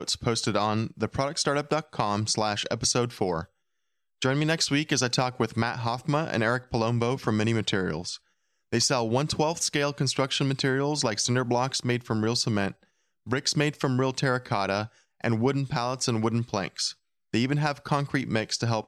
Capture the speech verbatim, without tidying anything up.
It's posted on the product startup dot com slash episode four. Join me next week as I talk with Matt Hoffma and Eric Palombo from Mini Materials. They sell one twelfth scale construction materials like cinder blocks made from real cement, bricks made from real terracotta, and wooden pallets and wooden planks. They even have concrete mix to help